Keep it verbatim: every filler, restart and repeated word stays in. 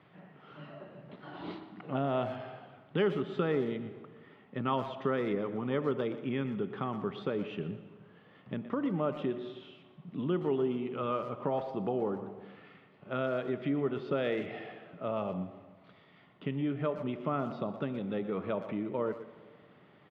Uh, there's a saying in Australia whenever they end a conversation, and pretty much it's liberally uh, across the board. Uh, if you were to say, um, can you help me find something? And they go help you. Or